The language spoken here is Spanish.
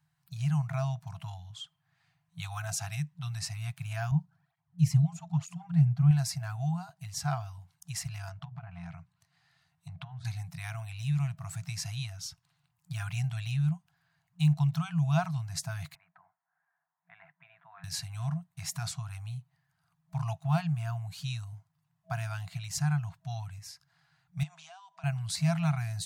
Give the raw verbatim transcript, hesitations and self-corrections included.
y era honrado por todos. Llegó a Nazaret, donde se había criado, y según su costumbre entró en la sinagoga el sábado y se levantó para leer. Entonces le entregaron el libro del profeta Isaías, y abriendo el libro, encontró el lugar donde estaba escrito: El Espíritu del Señor está sobre mí, por lo cual me ha ungido para evangelizar a los pobres, me ha enviado para anunciar la redención